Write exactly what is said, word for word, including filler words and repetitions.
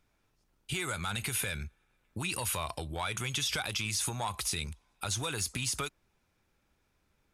Here at Manic F M, we offer a wide range of strategies for marketing, as well as bespoke